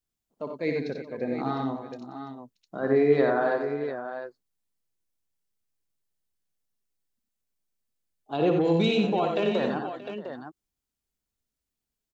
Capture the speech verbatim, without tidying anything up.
सबका ही तो चक्कर है। हाँ अरे यार अरे यार अरे वो भी इम्पोर्टेंट है ना, इम्पोर्टेंट है ना।